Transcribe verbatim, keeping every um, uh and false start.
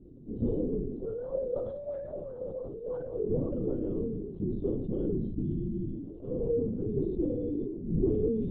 Sometimes the uh,